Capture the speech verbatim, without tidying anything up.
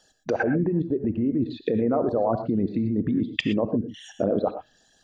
the houndings that they gave us, and then that was the last game of the season. They beat us two nothing, and it was a